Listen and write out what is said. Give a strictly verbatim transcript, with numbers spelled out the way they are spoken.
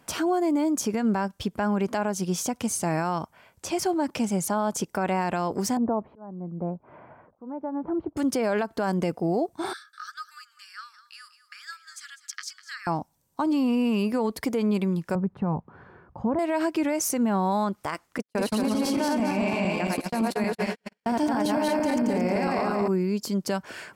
창원에는 지금 막 빗방울이 떨어지기 시작했어요. 채소마켓에서 직거래하러 우산도 없이 왔는데 구매자는 삼십 분째 연락도 안 되고 안 오고 있네요. 이 맨 없는 사람 짜증나요. 아니 이게 어떻게 된 일입니까? 그쵸? 거래를 하기로 했으면 딱 그쵸? 정해진 시간에 약속장소에 나타나셔야 할 텐데 아유 이 진짜